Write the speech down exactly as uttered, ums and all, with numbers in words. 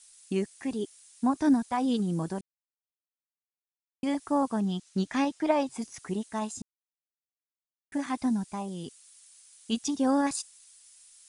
ゆっくり元の体位に戻る。交互ににかいくらいずつ繰り返し。プハトの体位。一両足。